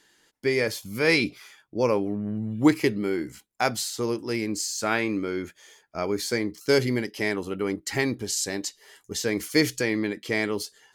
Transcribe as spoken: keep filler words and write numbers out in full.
B S V, what a wicked move. Absolutely insane move. Uh, we've seen thirty-minute candles that are doing ten percent. We're seeing fifteen-minute candles